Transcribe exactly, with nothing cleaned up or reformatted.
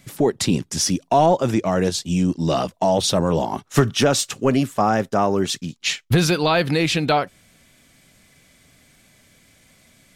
fourteenth to see all of the artists you love all summer long for just twenty-five dollars each. Visit live nation dot com.